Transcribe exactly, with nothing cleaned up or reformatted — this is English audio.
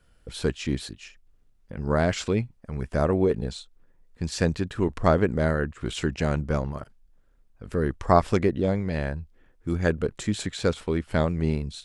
of such usage, and rashly, and without a witness, consented to a private marriage with Sir John Belmont, a very profligate young man who had but too successfully found means